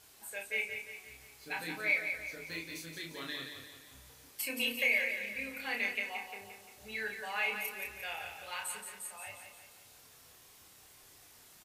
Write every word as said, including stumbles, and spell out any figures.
It's a big, that's big, rare. It's a big, it's a big one, isn't it? To be fair, you do kind of give off weird vibes with uh, glasses inside.